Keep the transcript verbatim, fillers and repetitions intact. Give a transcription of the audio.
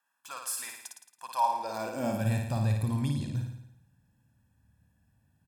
Plötsligt, på tal om den här överhettande ekonomin.